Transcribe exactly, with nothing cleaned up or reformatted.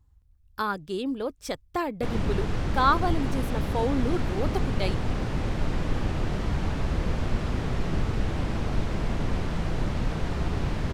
ఆ గేమ్లో చెత్త అడ్డగింపులు, కావాలని చేసిన ఫౌల్లు రోత పుట్టాయి.